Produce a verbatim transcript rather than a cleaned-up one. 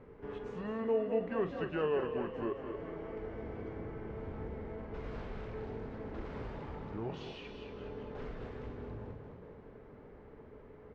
普通の動きをしてきやがるこいつ。よし。